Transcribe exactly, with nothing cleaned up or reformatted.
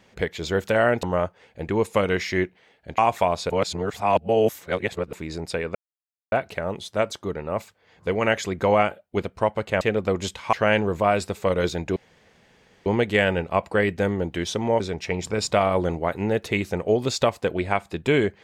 pictures, or if they're on camera and do a photo shoot and off us and we're both, I guess, with the fees and say that that counts, that's good enough. They won't actually go out with a proper camera. They'll just try and revise the photos and do them again and upgrade them and do some more and change their style and whiten their teeth and all the stuff that we have to do